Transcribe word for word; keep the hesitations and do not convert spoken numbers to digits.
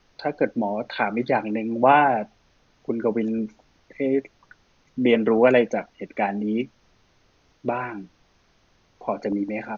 ถ้าเกิดหมอถามอีกอย่างหนึ่งว่าคุณกวินเอ๊ะเรียนรู้อะไรจากเหตุการณ์นี้บ้างพอจะมีไหมครับ